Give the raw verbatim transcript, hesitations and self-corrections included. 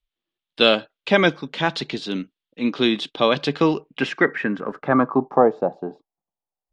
The "Chemical Catechism" includes poetical descriptions of chemical processes.